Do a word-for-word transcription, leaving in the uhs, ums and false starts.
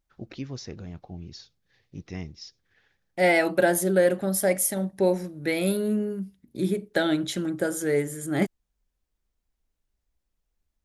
O que você ganha com isso? Entende? É, o brasileiro consegue ser um povo bem irritante muitas vezes, né?